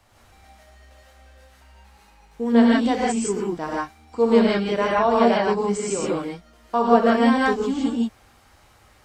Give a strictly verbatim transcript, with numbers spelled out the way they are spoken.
Una vita distrutta, come aumenterà poi alla confessione. Ho guadagnato più di